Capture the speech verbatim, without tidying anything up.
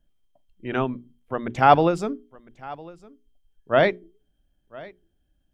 You know, from metabolism, from metabolism, right? Right?